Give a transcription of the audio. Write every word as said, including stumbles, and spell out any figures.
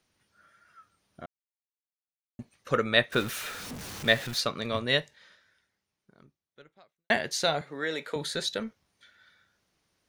Uh, put a map of map of something on there. Um, but apart from that, it's a really cool system.